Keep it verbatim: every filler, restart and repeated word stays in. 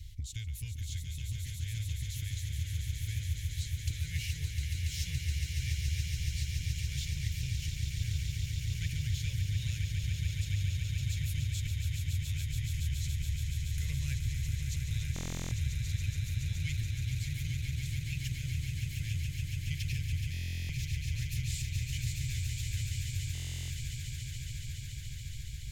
Instead of focusing on the hard realities facing families, time is short. Simple. That's why so many folks are becoming self-reliant. See food stuff. Go to my all week. Each member of the family, each kid, breakfast, lunches, and dinners, everything.